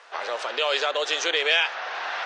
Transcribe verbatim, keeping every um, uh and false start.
马上反调一下，都禁区里面。